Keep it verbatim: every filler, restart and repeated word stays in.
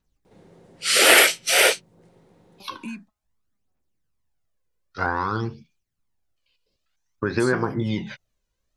Ah, pois eu ia, ma- e